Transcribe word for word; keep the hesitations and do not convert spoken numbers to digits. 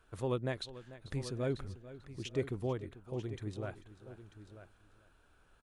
I followed next a piece of open, which Dick avoided, holding to his left.